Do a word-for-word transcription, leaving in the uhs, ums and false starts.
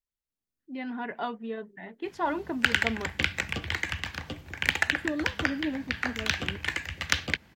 يا نهار ابيض، اكيد شعرهم كان بيتدمر. بس والله كانوا بيعملوا كده.